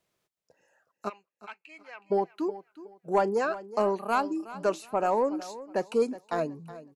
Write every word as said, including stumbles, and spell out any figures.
Amb aquella moto guanyà el Ral·li dels Faraons d'aquell any.